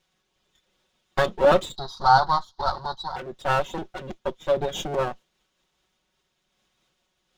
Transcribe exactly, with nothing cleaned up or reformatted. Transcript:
Am Ort des Lagers erinnerte eine Tafel an die Opfer der Shoah.